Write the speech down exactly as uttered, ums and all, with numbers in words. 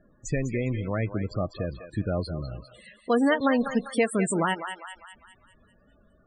ten games and ranked in the top ten, two thousand nine. Wasn't that line quick here from the last?